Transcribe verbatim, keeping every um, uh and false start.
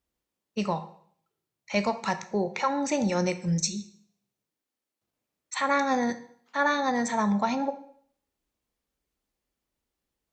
이거 백억 받고 평생 연애 금지. 사랑하는, 사랑하는 사람과 행복